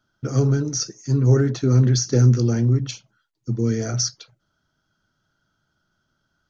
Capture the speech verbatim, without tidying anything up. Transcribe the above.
omens in order to understand the language? The boy asked.